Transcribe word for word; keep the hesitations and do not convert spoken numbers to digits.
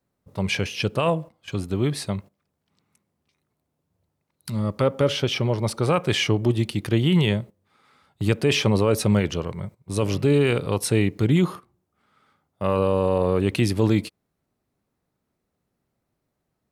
там щось читав, щось дивився. Перше, що можна сказати, що в будь-якій країні є те, що називається мейджорами. Завжди оцей пиріг, якийсь великий,